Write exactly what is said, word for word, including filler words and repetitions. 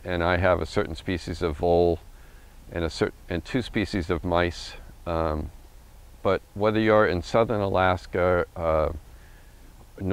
and I have a certain species of vole and a certain and two species of mice. Um, but whether you're in southern Alaska, uh,